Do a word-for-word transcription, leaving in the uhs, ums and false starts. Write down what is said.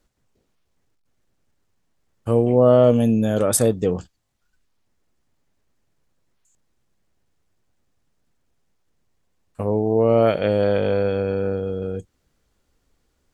هو من رؤساء الدول. هو آه